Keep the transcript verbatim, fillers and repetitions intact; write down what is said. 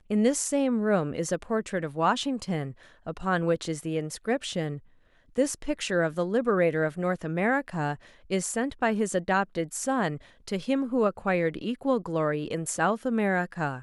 In this same room is a portrait of Washington, upon which is the inscription, "This picture of the liberator of North America is sent by his adopted son to him who acquired equal glory in South America."